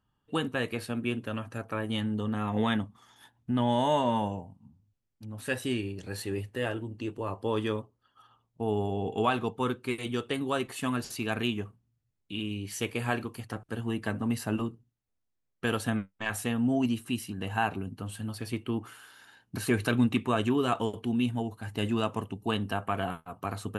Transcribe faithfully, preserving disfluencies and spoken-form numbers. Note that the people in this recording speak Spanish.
cuenta de que ese ambiente no está trayendo nada bueno. No, no sé si recibiste algún tipo de apoyo o, o algo, porque yo tengo adicción al cigarrillo y sé que es algo que está perjudicando mi salud, pero se me hace muy difícil dejarlo. Entonces no sé si tú recibiste algún tipo de ayuda o tú mismo buscaste ayuda por tu cuenta para, para